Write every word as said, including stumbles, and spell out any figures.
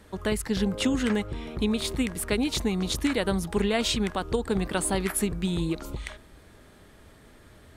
алтайской жемчужины и мечты, бесконечные мечты рядом с бурлящими потоками красавицы Бии.